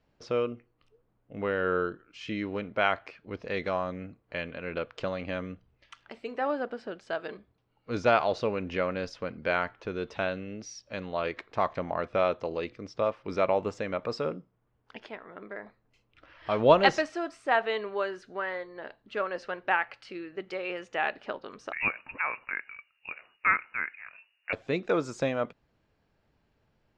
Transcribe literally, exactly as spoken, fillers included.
episode where she went back with Aegon and ended up killing him. I think that was episode seven. Was that also when Jonas went back to the Tens and like talked to Martha at the lake and stuff? Was that all the same episode? I can't remember. I want to. Episode seven was when Jonas went back to the day his dad killed himself. I think that was the same episode.